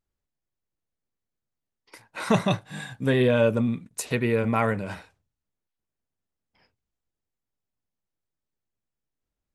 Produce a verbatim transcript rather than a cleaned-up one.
The uh, the tibia mariner.